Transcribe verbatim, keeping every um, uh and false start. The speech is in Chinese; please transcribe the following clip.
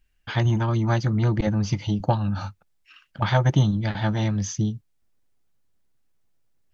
海底捞以外就没有别的东西可以逛了。我还有个电影院，还有个 A M C。